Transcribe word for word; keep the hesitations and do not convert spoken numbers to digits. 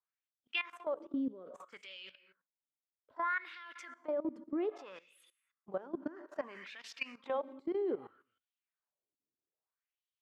Guess what he wants to do? Plan how to build bridges. Well, that's an interesting job too.